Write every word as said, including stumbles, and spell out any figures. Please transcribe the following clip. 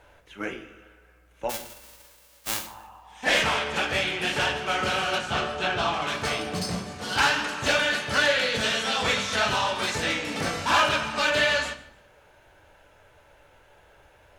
three, four, five. Hey, Doctor Bean is Admiral, a Sultan or a king, and to his praises we shall always sing. Our look for this.